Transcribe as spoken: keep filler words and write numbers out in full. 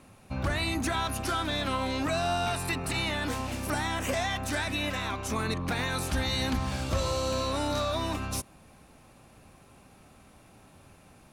Raindrops drumming on rusted tin, flathead dragging out twenty pound string.